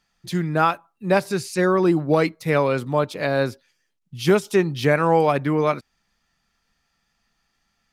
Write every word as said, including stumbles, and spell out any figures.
to not necessarily whitetail as much as just in general. I do a lot of